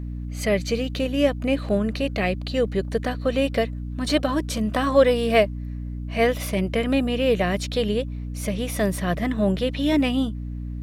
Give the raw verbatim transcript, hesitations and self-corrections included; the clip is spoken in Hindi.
सर्जरी के लिए अपने खून के टाइप की उपयुक्तता को लेकर मुझे बहुत चिंता हो रही है। हेल्थ सेंटर में मेरे इलाज के लिए सही संसाधन होंगे भी या नहीं?